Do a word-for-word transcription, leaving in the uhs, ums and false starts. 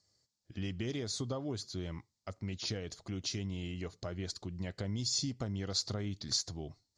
Либерия с удовольствием отмечает включение ее в повестку дня Комиссии по миростроительству.